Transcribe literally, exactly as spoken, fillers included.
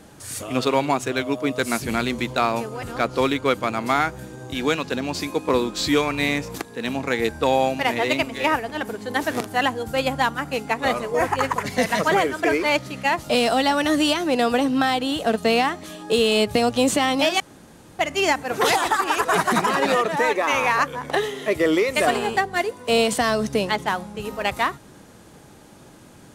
Y nosotros vamos a hacer el grupo internacional invitado, bueno. Católico de Panamá. Y bueno, tenemos cinco producciones, tenemos reggaetón, Espera, merengue. Antes que me sigas hablando de la producción, déjame conocer a las dos bellas damas que en casa claro. de seguro quieren conocerlas. ¿Cuál es el nombre sí. de ustedes, chicas? Eh, hola, buenos días. Mi nombre es Mari Ortega. Eh, tengo quince años. Ella perdida, pero fue así. Mari Ortega. Ortega. Ay, qué linda. ¿De qué colegio estás, Mari? Eh, San Agustín. Ah, San Agustín. ¿Y por acá?